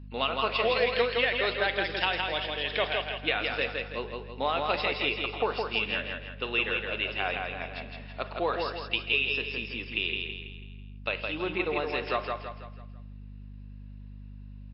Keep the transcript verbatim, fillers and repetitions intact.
Milano Collection well, it goes, yeah, it goes back to his Italian collection days. Go ahead. Yeah, I was going to say, well, Milano Collection A C, of course, the, the leader of the Italian collection. Of course, the ace of C C P. But he would be the ones that dropped.